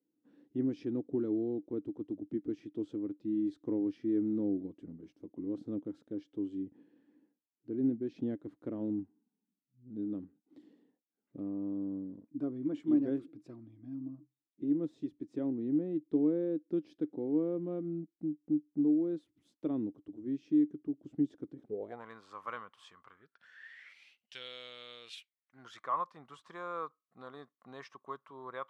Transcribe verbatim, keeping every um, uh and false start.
Имаше едно колело, което като го пипаш и то се върти и скроваш и е много готино беше това колело. Аз не знам как се каже този... Дали не беше някакъв краун? Не знам. А... Да, бе, имаше май някакво специално име, ама... Има си специално име и то е тъч такова, ама много е странно, като го видиш и е като космическа технология, нали, за времето си им предвид. Та, музикалната индустрия, нали, нещо, което рядко